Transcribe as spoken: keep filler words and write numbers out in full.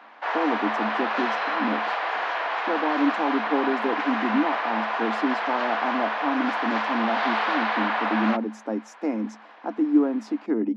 all of its objectives are met. Joe Biden told reporters that he did not ask for a ceasefire and that Prime Minister Netanyahu thanked him for the United States stance at the U N Security